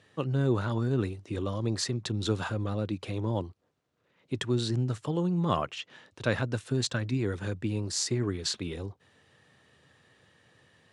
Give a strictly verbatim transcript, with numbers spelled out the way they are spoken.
I don't know how early the alarming symptoms of her malady came on. It was in the following March that I had the first idea of her being seriously ill.